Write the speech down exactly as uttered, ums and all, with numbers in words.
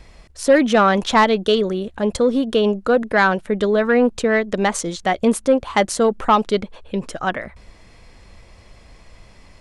Sir John chatted gaily until he gained good ground for delivering to her the message that instinct had so prompted him to utter.